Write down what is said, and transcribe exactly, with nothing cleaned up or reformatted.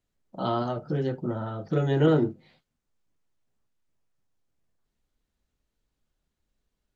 아, 그러셨구나. 그러면은,